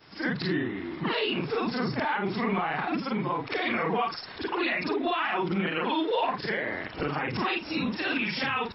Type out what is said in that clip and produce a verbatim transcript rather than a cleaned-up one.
Rain filters down from my hands and volcano rocks to create a wild mineral water that hydrates you till you shout,